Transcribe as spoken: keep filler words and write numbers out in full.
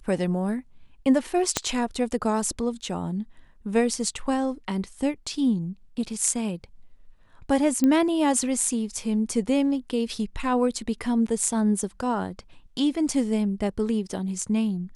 Furthermore, in the first chapter of the Gospel of John, verses twelve and thirteen, it is said, "But as many as received him, to them gave he power to become the sons of God, even to them that believed on his name,